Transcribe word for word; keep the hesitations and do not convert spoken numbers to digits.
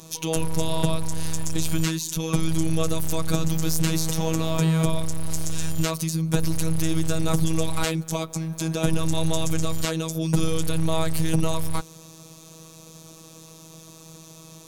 Stolpert. Ich bin nicht toll, du Motherfucker, du bist nicht toller, ja. Nach diesem Battle kann David danach nur noch einpacken, denn deiner Mama wird nach deiner Runde dein Mark hinnach.